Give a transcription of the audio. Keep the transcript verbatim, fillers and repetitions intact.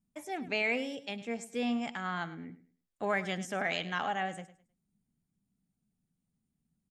It's a very interesting um, origin story and not what I was